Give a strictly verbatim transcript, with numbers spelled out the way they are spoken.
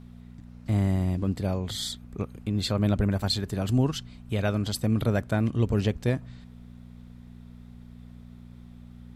eh, vam tirar els, inicialment la primera fase era tirar els murs i ara doncs estem redactant el projecte